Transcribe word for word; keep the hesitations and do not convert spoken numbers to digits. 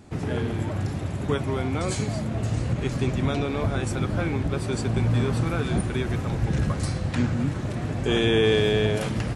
El juez Rubén Náutis, este, intimándonos a desalojar en un plazo de setenta y dos horas el predio que estamos ocupando. Uh-huh. eh,